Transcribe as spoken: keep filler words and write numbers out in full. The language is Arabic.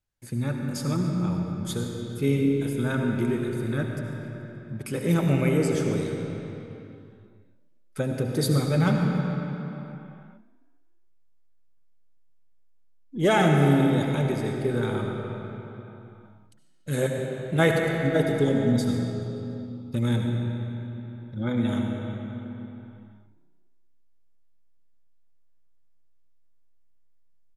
الألفينات مثلا أو مس- في أفلام جيل الألفينات بتلاقيها مميزة شوية، فأنت بتسمع منها. يعني حاجة زي كده. آه، نايت نايت كلاب مثلا. تمام. تمام يعني.